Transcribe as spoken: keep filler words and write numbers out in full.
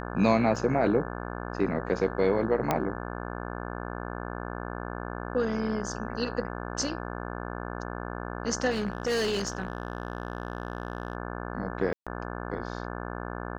no nace malo, sino que se puede volver malo. Pues, lo que- sí, está bien, te doy esta. Ok, pues